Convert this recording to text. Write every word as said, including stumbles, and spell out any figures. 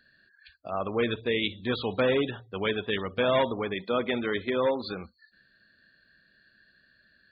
uh, the way that they disobeyed, the way that they rebelled, the way they dug in their heels and